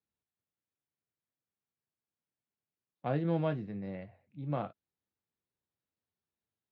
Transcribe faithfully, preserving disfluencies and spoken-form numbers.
味もマジでね、今